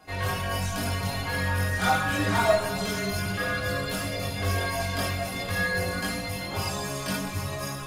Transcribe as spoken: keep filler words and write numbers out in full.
Happy holidays.